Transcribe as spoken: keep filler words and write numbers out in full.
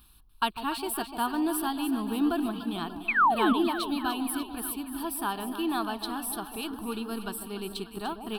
अठराशे सत्तावन्न साली नोव्हेंबर महिन्यात राणी लक्ष्मीबाईंचे प्रसिद्ध सारंगी नावाच्या सफेद घोडीवर बसलेले चित्र